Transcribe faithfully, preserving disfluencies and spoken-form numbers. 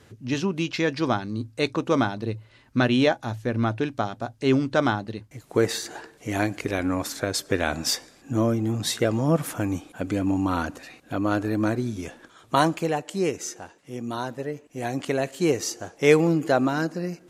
Gesù dice a Giovanni: ecco tua madre. Maria, ha affermato il Papa, è unta madre. E questa è anche la nostra speranza. Noi non siamo orfani, abbiamo madre, la Madre Maria. Ma anche la Chiesa è madre e anche la Chiesa è unta madre